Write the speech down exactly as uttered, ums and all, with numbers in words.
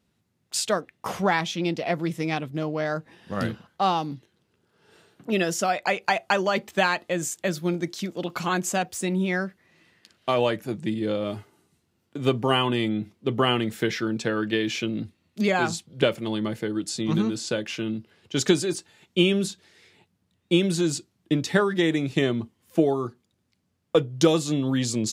start crashing into everything out of nowhere. Right. Um, you know, so I, I, I liked that as as one of the cute little concepts in here. I like that the uh, the Browning the Browning Fisher interrogation yeah. is definitely my favorite scene mm-hmm. in this section. Just because it's Eames Eames is interrogating him for a dozen reasons